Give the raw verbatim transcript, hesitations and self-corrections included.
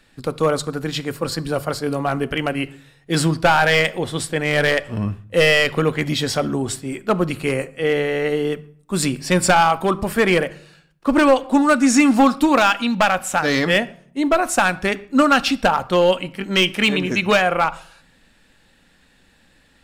ascoltatori, ascoltatrici, che forse bisogna farsi le domande prima di esultare o sostenere mm. eh, quello che dice Sallusti. Dopodiché, eh, così, senza colpo ferire, proprio con una disinvoltura imbarazzante, sì. imbarazzante, non ha citato i, nei crimini sì. di guerra